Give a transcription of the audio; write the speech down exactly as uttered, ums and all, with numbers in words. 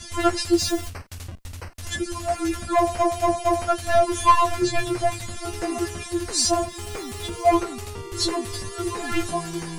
So,